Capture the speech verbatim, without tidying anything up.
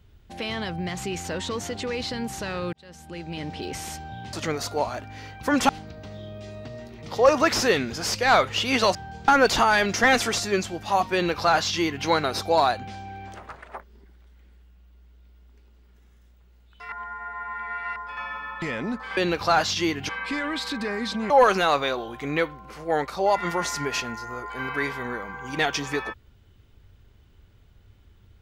Fan of messy social situations, so just leave me in peace. To join the squad. From time Chloe Lixon is a scout. She's also time to time transfer students will pop into Class G to join our squad. In into Class G to join. Here is today's news. Door is now available. We can perform co-op and versus missions in the, in the briefing room. You can now choose vehicle.